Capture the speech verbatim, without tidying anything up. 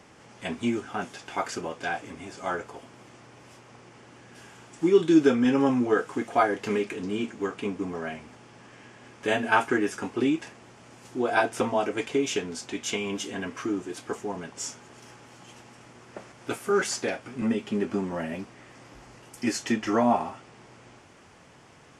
And Hugh Hunt talks about that in his article. We'll do the minimum work required to make a neat working boomerang. Then after it is complete, we'll add some modifications to change and improve its performance. The first step in making the boomerang is to draw